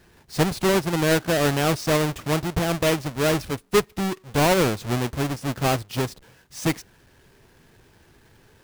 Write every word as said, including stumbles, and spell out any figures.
Some stores in America are now selling twenty-pound bags of rice for fifty dollars when they previously cost just six dollars.